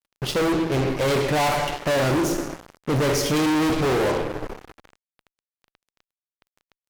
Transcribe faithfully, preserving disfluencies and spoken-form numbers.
in aircraft terms is extremely poor.